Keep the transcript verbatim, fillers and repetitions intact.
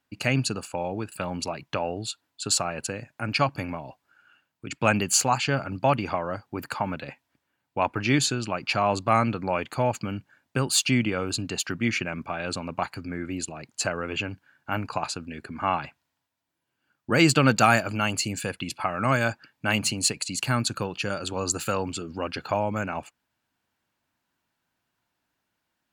He came to the fore with films like Dolls, Society, and Chopping Mall, which blended slasher and body horror with comedy, while producers like Charles Band and Lloyd Kaufman built studios and distribution empires on the back of movies like Terrorvision and Class of Nukem High. Raised on a diet of nineteen fifties paranoia, nineteen sixties counterculture, as well as the films of Roger Corman, Alfred